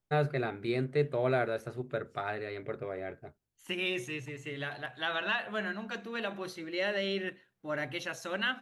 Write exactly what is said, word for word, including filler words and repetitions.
No, es que el ambiente, todo la verdad está súper padre ahí en Puerto Vallarta. Sí, sí, sí, sí. La, la, la verdad, bueno, nunca tuve la posibilidad de ir por aquella zona,